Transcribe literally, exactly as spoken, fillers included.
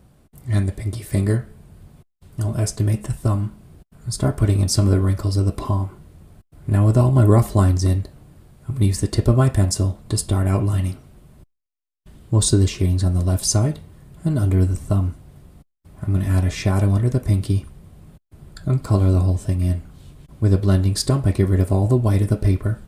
and the pinky finger. I'll estimate the thumb and start putting in some of the wrinkles of the palm. Now with all my rough lines in, I'm going to use the tip of my pencil to start outlining. Most of the shading's on the left side and under the thumb. I'm going to add a shadow under the pinky and color the whole thing in. With a blending stump, I get rid of all the white of the paper